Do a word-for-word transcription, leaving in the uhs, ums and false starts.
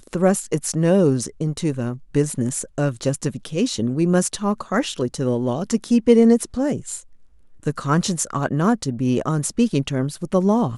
thrusts its nose into the business of justification, we must talk harshly to the law to keep it in its place. The conscience ought not to be on speaking terms with the law.